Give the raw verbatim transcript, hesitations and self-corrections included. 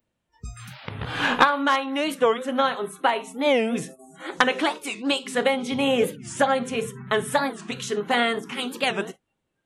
Our main news story tonight on Space News. An eclectic mix of engineers, scientists and science fiction fans came together to